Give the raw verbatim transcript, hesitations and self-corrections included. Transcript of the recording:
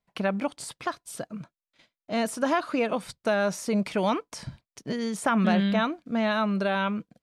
brottsplatsen. Så det här sker ofta synkront i samverkan mm. med andra